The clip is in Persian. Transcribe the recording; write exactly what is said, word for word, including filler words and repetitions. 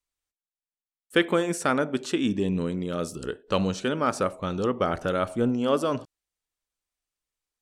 فکر کنید این سند به چه ایده نوعی نیاز داره تا مشکل مصرف کننده رو برطرف یا نیاز آنها